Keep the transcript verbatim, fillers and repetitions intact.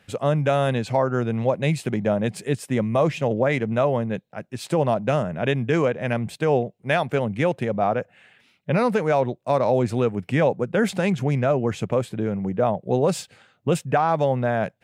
undone is harder than what needs to be done. It's it's the emotional weight of knowing that it's still not done. I didn't do it, and I'm still, now I'm feeling guilty about it. And I don't think we ought, ought to always live with guilt, but there's things we know we're supposed to do and we don't. Well, let's let's dive on that